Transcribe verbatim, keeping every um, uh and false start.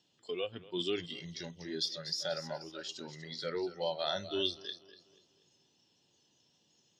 کلاه بزرگی این جمهوری اسلامی سر ما گذاشته و میگذاره و واقعا دزده.